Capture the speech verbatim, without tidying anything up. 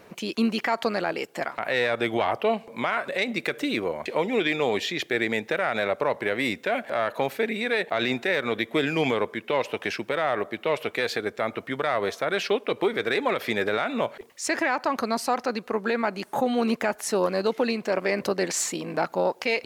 indicato nella lettera. È adeguato, ma è indicativo. Ognuno di noi si sperimenterà nella propria vita a conferire all'interno di quel numero, piuttosto che superarlo, piuttosto che essere tanto più bravo e stare sotto, e poi vedremo alla fine dell'anno. Si è creato anche una sorta di problema di comunicazione dopo l'intervento del sindaco, che